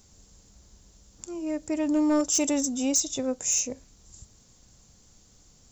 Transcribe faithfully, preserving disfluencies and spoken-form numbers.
я передумал через десять вообще